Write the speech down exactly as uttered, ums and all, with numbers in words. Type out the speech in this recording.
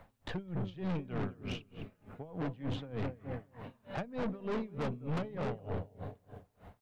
two genders, what would you say? How many believe the male